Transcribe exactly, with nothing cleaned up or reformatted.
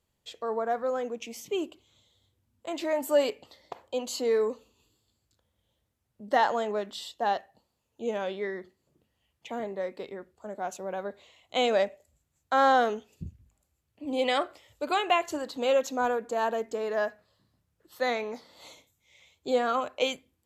or whatever language you speak and translate into that language that, you know, you're trying to get your point across or whatever. Anyway, um, you know, but going back to the tomato, tomato, data, data thing, you know, it